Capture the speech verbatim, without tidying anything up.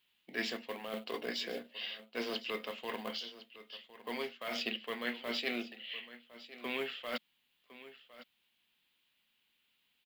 de ese formato, de, ese, de esas plataformas. Fue muy fácil, fue muy fácil, fue muy fácil, fue muy fácil, fue muy fácil.